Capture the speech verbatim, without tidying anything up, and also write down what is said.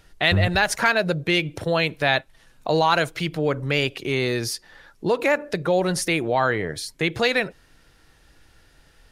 And and that's kind of the big point that a lot of people would make is look at the Golden State Warriors. They played an